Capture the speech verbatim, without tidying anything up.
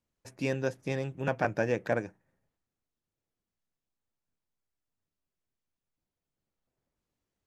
Las tiendas tienen una pantalla de carga.